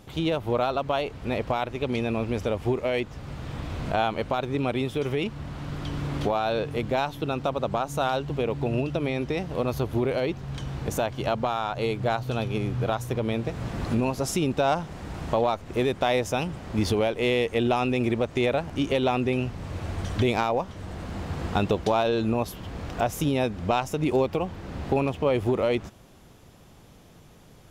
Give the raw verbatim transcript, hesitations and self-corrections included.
Hier vooral erbij, na parte que mina nós mestra vooruit, um, é parte de Marine Survey, qual é gasto não estava bastante alto, pero conjuntamente o nosso vooruit, essa aqui aba é gasto aqui drasticamente, nós assinta para o detalhe sang, de zowel é é landing riba terra e é landing de água, anto qual nós assinha basta de outro, com nós para vooruit.